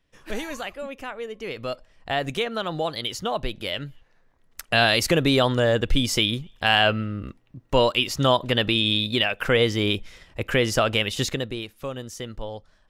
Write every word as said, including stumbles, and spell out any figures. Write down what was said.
But he was like, oh, we can't really do it. But uh, the game that I'm wanting, it's not a big game. Uh, it's going to be on the, the P C, um, but it's not going to be, you know, crazy, a crazy sort of game. It's just going to be fun and simple.